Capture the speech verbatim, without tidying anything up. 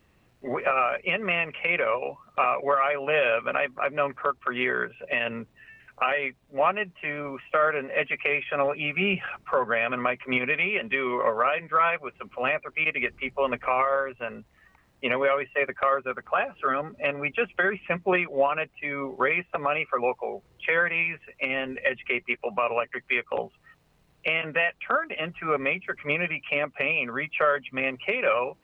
uh, in Mankato, uh, where I live, and I've, I've known Kirk for years, and I wanted to start an educational E V program in my community and do a ride and drive with some philanthropy to get people in the cars. And, you know, we always say the cars are the classroom. And we just very simply wanted to raise some money for local charities and educate people about electric vehicles. And that turned into a major community campaign, Recharge Mankato.